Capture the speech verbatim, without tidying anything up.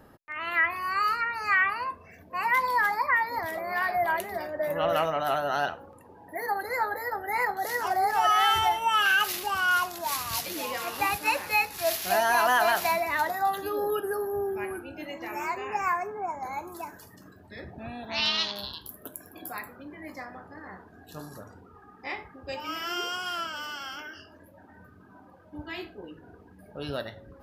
Coba. Eh, buka itu. Buka itu. Oh iya deh.